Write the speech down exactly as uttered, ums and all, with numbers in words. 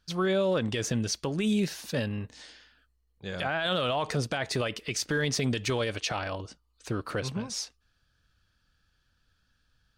is real and gives him this belief. And yeah, I don't know. It all comes back to like experiencing the joy of a child through Christmas.